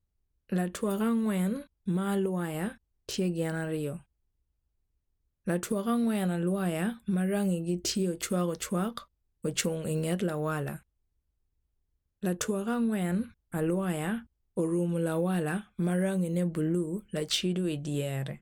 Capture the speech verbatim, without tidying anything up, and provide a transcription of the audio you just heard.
Latwok angwen ma alwaya tye gin aryo. Latwok angwen alwaya ma rangigi tye ocwak ocwak ocung inget lawala. Latwok angwen alwaya orumo lawala ma rangine bulu lacido idyere.